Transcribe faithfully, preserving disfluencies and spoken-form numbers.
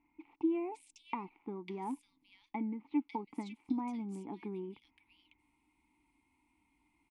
Dear, asked Sylvia, and Mister Fulton smilingly agreed.